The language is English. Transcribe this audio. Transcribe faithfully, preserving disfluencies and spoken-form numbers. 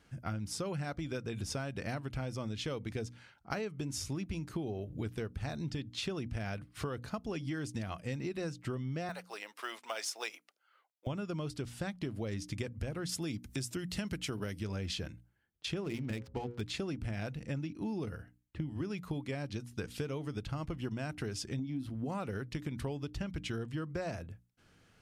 I'm so happy that they decided to advertise on the show because I have been sleeping cool with their patented Chili Pad for a couple of years now, and it has dramatically improved my sleep. One of the most effective ways to get better sleep is through temperature regulation. Chili makes both the Chili Pad and the Ooler, two really cool gadgets that fit over the top of your mattress and use water to control the temperature of your bed.